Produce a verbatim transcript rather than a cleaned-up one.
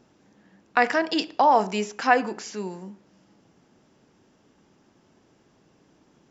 I can't eat all of this Kalguksu